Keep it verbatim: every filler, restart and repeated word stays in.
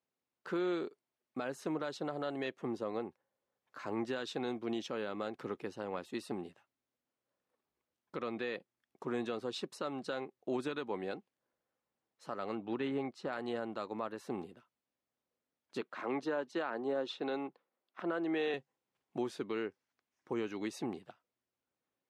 그 말씀을 하신 하나님의 품성은 강제하시는 분이셔야만 그렇게 사용할 수 있습니다. 그런데 고린도전서 십삼 장 오 절에 보면 사랑은 물에 행치 아니한다고 말했습니다. 즉 강제하지 아니하시는 하나님의 모습을 보여주고 있습니다.